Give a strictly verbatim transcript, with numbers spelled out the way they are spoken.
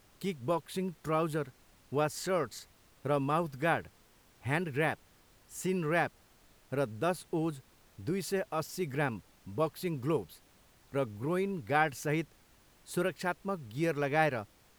kickboxing trouser वा shirts र mouthguard, hand rap, scene rap र दस ओज दुई सय अस्सी ग्राम बक्सिङ ग्लोभ्स र ग्रोइन गार्डसहित सुरक्षात्मक गियर लगाएर